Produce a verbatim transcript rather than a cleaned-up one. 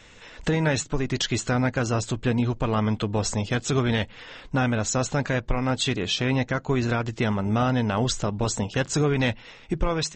trinaest političkih stranaka zastupljenih u parlamentu Bosne i Hercegovine. Namjera sastanka je pronaći rješenje kako izraditi amandmane na Ustav Bosne i Hercegovine i provesti